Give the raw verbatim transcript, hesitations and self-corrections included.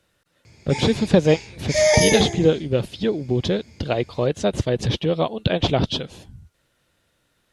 Beim Schiffe versenken verfügt jeder Spieler über vier U-Boote, drei Kreuzer, zwei Zerstörer und ein Schlachtschiff.